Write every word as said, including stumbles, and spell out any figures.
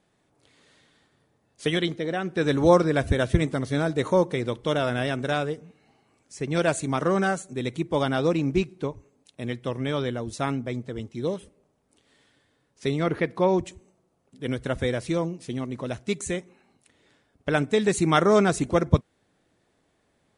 Señor integrante del board de la Federación Internacional de Hockey, doctora Danae Andrade, señoras cimarronas del equipo ganador invicto en el torneo de Lausanne veinte veintidós, señor head coach de nuestra federación, señor Nicolás Tixe, plantel de cimarronas y cuerpo